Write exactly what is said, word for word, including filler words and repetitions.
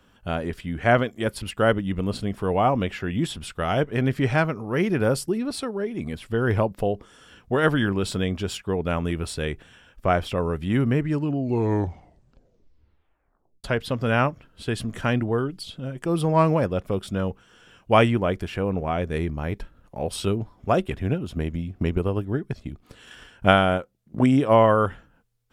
Uh, if you haven't yet subscribed, but you've been listening for a while, make sure you subscribe. And if you haven't rated us, leave us a rating. It's very helpful. Wherever you're listening, just scroll down, leave us a five-star review, maybe a little, uh, type something out, say some kind words. Uh, it goes a long way. Let folks know why you like the show and why they might also like it. Who knows? Maybe, maybe they'll agree with you. Uh, we are